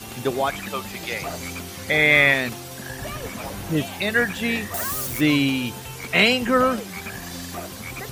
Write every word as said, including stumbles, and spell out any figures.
to watch coach a game. And his energy, the anger,